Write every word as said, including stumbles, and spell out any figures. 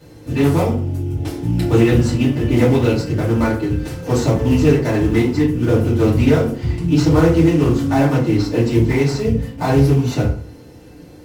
Llavors, podríem seguir perquè hi ha models que també marquen força pluja de cara a diumenge durant tot el dia i setmana que ve, doncs, ara mateix el G P S ha desdibuixat